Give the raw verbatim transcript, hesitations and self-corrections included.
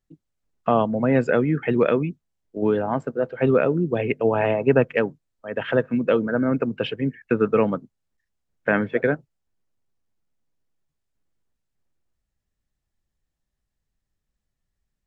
اه مميز قوي وحلو قوي، والعناصر بتاعته حلوه قوي، وهي... وهيعجبك قوي، وهيدخلك في المود قوي، ما دام لو انت متشابهين في حته الدراما دي. فاهم الفكره؟